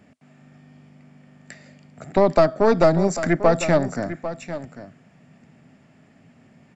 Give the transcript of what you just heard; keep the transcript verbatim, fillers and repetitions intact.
Кто такой Данил Скрипаченко?